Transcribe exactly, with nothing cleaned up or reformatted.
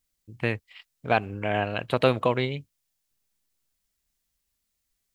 Thế bạn à, cho tôi một câu đi.